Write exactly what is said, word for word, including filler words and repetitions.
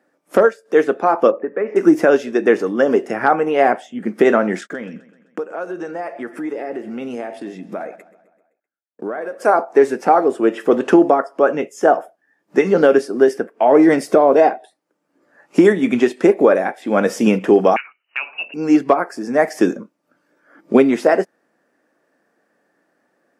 First, there's a pop-up that basically tells you that there's a limit to how many apps you can fit on your screen. But other than that, you're free to add as many apps as you'd like. Right up top, there's a toggle switch for the toolbox button itself. Then you'll notice a list of all your installed apps. Here you can just pick what apps you want to see in Toolbox, and these boxes next to them. When you're satisfied,